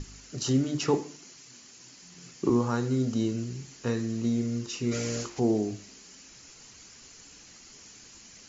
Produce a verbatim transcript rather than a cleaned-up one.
Jimmy Chok, Rohani Din and Lim Cheng Hoe.